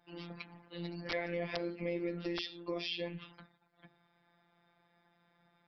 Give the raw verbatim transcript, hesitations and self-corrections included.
Can you help me with this question?